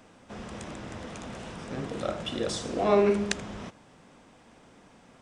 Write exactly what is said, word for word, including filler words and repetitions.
Sample.ps one.